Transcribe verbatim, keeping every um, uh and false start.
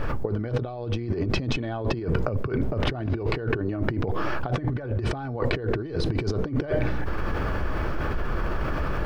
or the methodology, the intentionality of, of, putting, of trying to build character in young people. I think we've got to define what character is, because I think that